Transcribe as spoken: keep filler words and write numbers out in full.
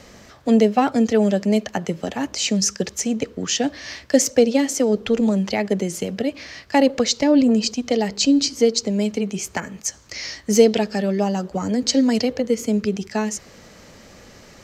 undeva între un răgnet adevărat și un scârțâi de ușă, că speriase o turmă întreagă de zebre care pășteau liniștite la cincizeci de metri distanță. Zebra care o lua la goană cel mai repede se împiedica